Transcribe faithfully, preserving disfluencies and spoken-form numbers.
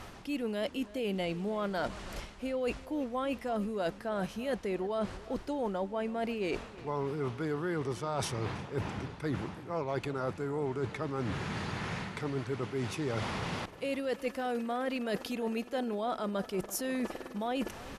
Ki runga i tēnei moana. He oi ko waikahua ka hia te roa o tōna Waimarie. Well, it would be a real disaster if people, like, you know, they all did come in, come into the beach here. E rua te kau mārima kiromita noa a Make tū, mai